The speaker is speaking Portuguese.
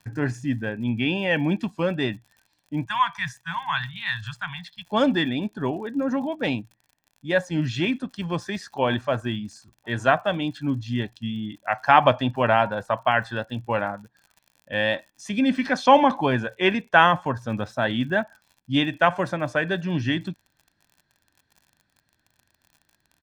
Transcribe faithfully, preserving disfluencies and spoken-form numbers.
torcida, ninguém é muito fã dele. Então a questão ali é justamente que quando ele entrou, ele não jogou bem. E assim, o jeito que você escolhe fazer isso, exatamente no dia que acaba a temporada, essa parte da temporada, é, significa só uma coisa, ele tá forçando a saída, e ele tá forçando a saída de um jeito